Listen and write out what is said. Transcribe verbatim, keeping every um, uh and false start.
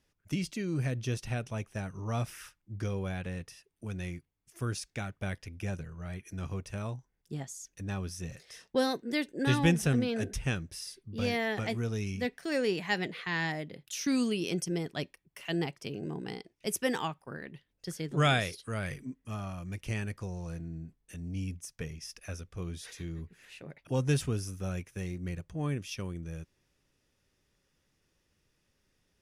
These two had just had like that rough go at it when they first got back together, right? In the hotel. Yes. And that was it. Well, there's no, there's been some I mean, attempts, but, yeah, but really... They clearly haven't had truly intimate, like, connecting moment. It's been awkward, to say the right, least. Right, right. Uh, mechanical and, and needs-based as opposed to... Sure. Well, this was like they made a point of showing the